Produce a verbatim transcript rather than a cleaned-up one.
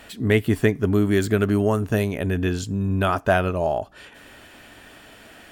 make you think the movie is going to be one thing, and it is not that at all.